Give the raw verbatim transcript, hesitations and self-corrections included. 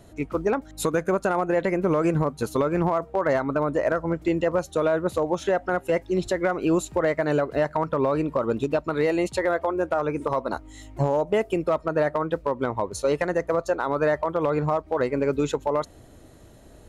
Click করে দিলাম। So দেখতে পাচ্ছেন আমাদের এটা কিন্তু লগইন হচ্ছে। সো লগইন হওয়ার পরে আমাদের মাঝে এরকম একটি ইন্টারফেস চলে আসবে। সো অবশ্যই আপনারা ফেক ইনস্টাগ্রাম ইউজ করে এখানে অ্যাকাউন্টটা লগইন করবেন। যদি আপনার রিয়েল ইনস্টাগ্রাম অ্যাকাউন্ট দেন তাহলে কিন্তু হবে না, হবে কিন্তু আপনাদের অ্যাকাউন্টে প্রবলেম হবে। সো এখানে দেখতে পাচ্ছেন আমাদের অ্যাকাউন্টে লগইন হওয়ার পরে এখান থেকে দুইশো ফলোয়ার্স